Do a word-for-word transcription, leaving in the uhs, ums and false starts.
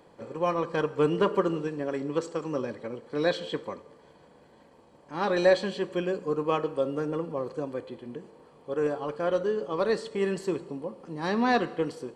ഒരുപാട് ആൾക്കാർ ബന്ധപ്പെടുന്നത് ഞങ്ങൾ ഇൻവെസ്റ്റർ എന്നുള്ളതിനേക്കാണ്, ഒരു റിലേഷൻഷിപ്പാണ്. ആ റിലേഷൻഷിപ്പിൽ ഒരുപാട് ബന്ധങ്ങളും വളർത്താൻ പറ്റിയിട്ടുണ്ട്. ഒരു ആൾക്കാരത് അവരെ എക്സ്പീരിയൻസ് വെക്കുമ്പോൾ ന്യായമായ റിട്ടേൺസ്